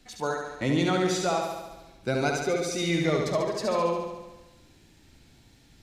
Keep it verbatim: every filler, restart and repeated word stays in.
expert and you know your stuff, then let's go see you go toe to toe